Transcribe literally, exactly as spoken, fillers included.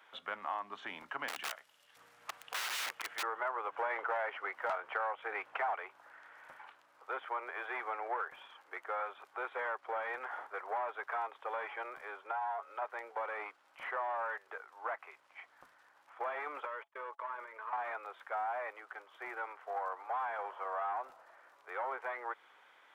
has been on the scene. Come in, Jack. If you remember the plane crash we caught in Charles City County, this one is even worse because this airplane that was a Constellation is now nothing but a charred wreckage. Flames are still climbing high in the sky, and you can see them for miles around. The only thing